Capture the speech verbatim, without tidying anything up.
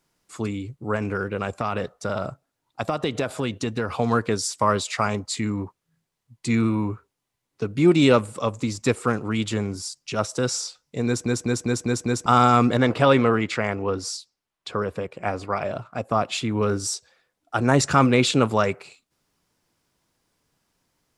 beautifully rendered, and I thought it. Uh, I thought they definitely did their homework as far as trying to do the beauty of of these different regions justice in this, this, this, this, this, this. Um, and then Kelly Marie Tran was terrific as Raya. I thought she was a nice combination of like